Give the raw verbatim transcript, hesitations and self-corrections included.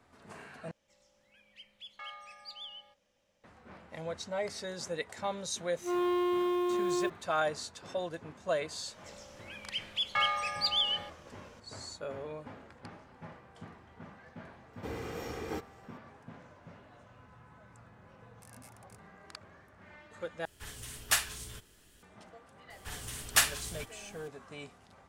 And what's nice is that it comes with two zip ties to hold it in place. So put that. Let's make sure that the